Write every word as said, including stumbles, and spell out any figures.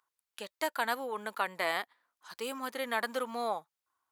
கெட்ட கனவு ஒண்ணு கண்டேன், அதே மாதிரி நடந்துருமோ?